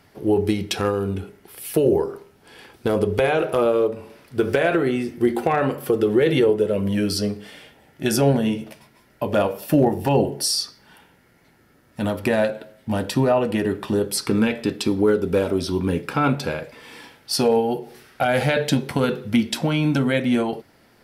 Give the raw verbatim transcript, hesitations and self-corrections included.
will be turned four. Now the bat uh, the battery requirement for the radio that I'm using is only about four volts, and I've got my two alligator clips connected to where the batteries will make contact. So I had to put between the radio